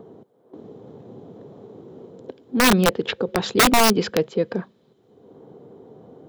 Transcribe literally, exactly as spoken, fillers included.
монеточка последняя дискотека